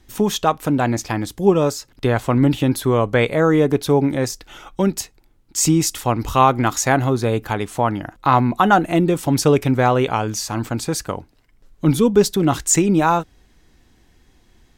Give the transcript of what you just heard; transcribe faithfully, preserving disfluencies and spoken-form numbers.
Fußstapfen deines kleinen Bruders, der von München zur Bay Area gezogen ist, und ziehst von Prag nach San Jose, Kalifornien, am anderen Ende vom Silicon Valley als San Francisco. Und so bist du nach zehn Jahren